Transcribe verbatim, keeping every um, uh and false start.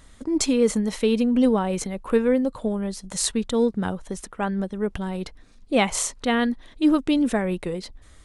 Sudden tears in the fading blue eyes and a quiver in the corners of the sweet old mouth as the grandmother replied, "Yes, Dan, you have been very good.